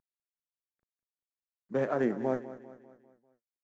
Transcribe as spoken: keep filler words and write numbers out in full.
Ben allez, moi